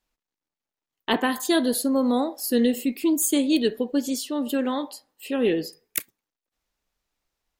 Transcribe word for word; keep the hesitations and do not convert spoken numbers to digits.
À partir de ce moment, ce ne fut qu'une série de propositions violentes, furieuses.